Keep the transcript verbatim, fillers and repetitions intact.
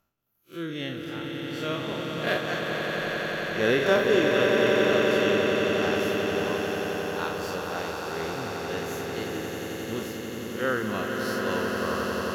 日夜长寿。有一个日本女歌星，I'm so high grade. This it was very much slow burn.